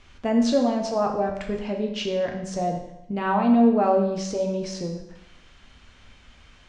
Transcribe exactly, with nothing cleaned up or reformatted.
Then Sir Launcelot wept with heavy cheer, and said, Now I know well ye say me sooth.